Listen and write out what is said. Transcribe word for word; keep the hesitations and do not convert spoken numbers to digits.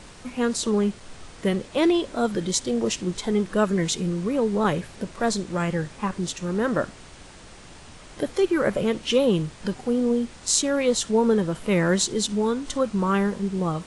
handsomely than any of the distinguished lieutenant governors in real life the present writer happens to remember. The figure of Aunt Jane, the queenly, serious woman of affairs, is one to admire and love.